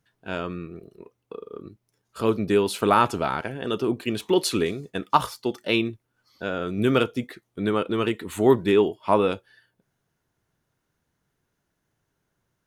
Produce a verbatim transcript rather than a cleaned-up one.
um, um, grotendeels verlaten waren. En dat de Oekraïners plotseling een acht tot één uh, numeriek, nummer, numeriek voordeel hadden